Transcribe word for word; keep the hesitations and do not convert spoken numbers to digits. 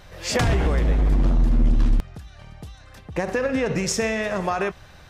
शायद कोई नहीं। कहते ना जी हदीसें हमारे